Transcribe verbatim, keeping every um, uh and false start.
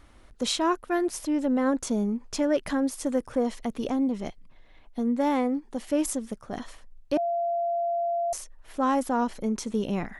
The shock runs through the mountain till it comes to the cliff at the end of it, and then the face of the cliff. It flies off into the air.